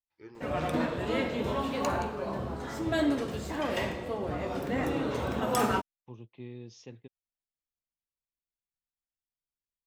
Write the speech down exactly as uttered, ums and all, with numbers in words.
Porque cerca